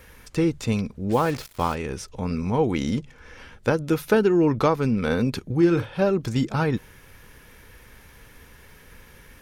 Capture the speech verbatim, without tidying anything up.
stating wildfires on Maui that the federal government will help the island